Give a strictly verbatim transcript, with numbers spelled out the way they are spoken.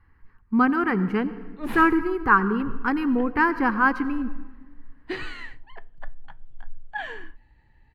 મનોરંજન, સઢની તાલીમ અને મોટા જહાજની